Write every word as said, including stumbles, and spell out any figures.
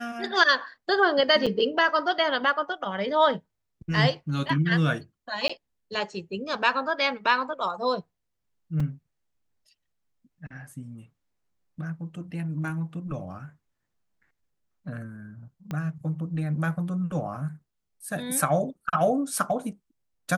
Tức là tức là người ta chỉ tính ba con tốt đen và ba con tốt đỏ đấy thôi. Ừ, Đấy, rồi đáp tính án mười. đấy là chỉ tính ở ba con tốt đen và ba con tốt đỏ thôi. Ừ. À gì nhỉ? Ba con tốt đen, ba con tốt đỏ. À, ba con tốt đen, ba con tốt đỏ. Ừ. Sáu, sáu, sáu thì chắc